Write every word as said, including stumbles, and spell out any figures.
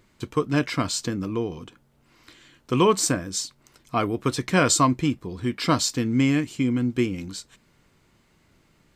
to put their trust in the Lord. The Lord says, I will put a curse on people who trust in mere human beings.